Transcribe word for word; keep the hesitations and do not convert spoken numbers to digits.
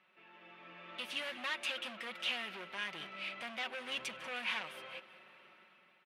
If you have not taken good care of your body, then that will lead to poor health.